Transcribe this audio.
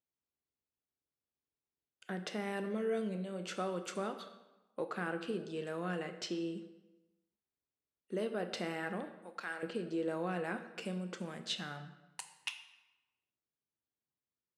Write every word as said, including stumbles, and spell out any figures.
Atera ma rangine ocwak ocwak okato ki i dye lawala atir. Leb atero okato ki i dye lawala kemo tung acam.